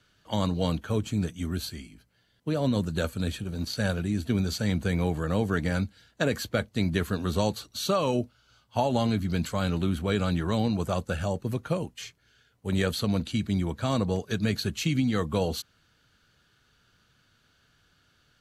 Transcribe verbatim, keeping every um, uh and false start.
one-on-one coaching that you receive. We all know the definition of insanity is doing the same thing over and over again and expecting different results. So, how long have you been trying to lose weight on your own without the help of a coach? When you have someone keeping you accountable, it makes achieving your goals